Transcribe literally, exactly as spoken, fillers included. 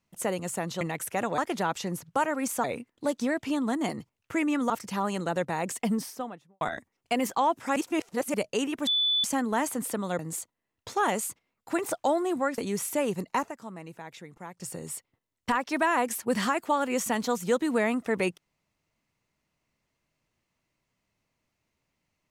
Setting essential next getaway luggage options, buttery soft, like European linen, premium loft Italian leather bags, and so much more. And is all priced to eighty percent less than similar ones. Plus, Quince only works that use safe and ethical manufacturing practices. Pack your bags with high-quality essentials you'll be wearing for vacation.